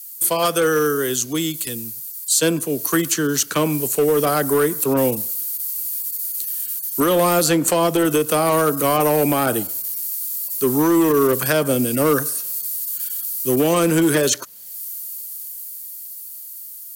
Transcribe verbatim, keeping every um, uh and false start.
Father, as weak and sinful creatures come before thy great throne, realizing, Father, that thou art God Almighty, the ruler of heaven and earth, the one who has